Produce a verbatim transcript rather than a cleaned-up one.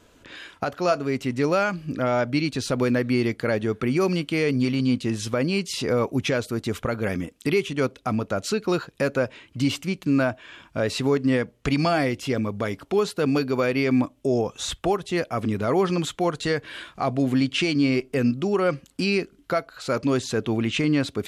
Откладывайте дела, берите с собой на берег радиоприемники, не ленитесь звонить, участвуйте в программе. Речь идет о мотоциклах. Это действительно сегодня прямая тема байкпоста. Мы говорим о спорте, о внедорожном спорте, об увлечении эндуро и как соотносится это увлечение с